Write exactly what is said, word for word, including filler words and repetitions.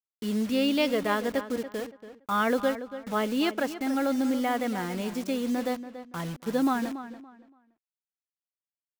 ഇന്ത്യയിലെ ഗതാഗതക്കുരുക്ക് ആളുകൾ വലിയ പ്രശ്നങ്ങളൊന്നുമില്ലാതെ മാനേജ് ചെയ്യുന്നത് അത്ഭുതമാണ്.